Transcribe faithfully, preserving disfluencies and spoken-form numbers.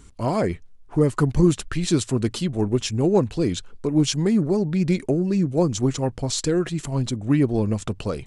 I, who have composed pieces for the keyboard which no one plays, but which may well be the only ones which our posterity finds agreeable enough to play.